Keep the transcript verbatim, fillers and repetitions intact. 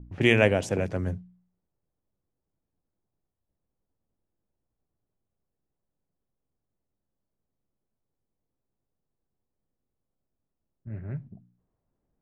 Prin ragazze também. Uhum.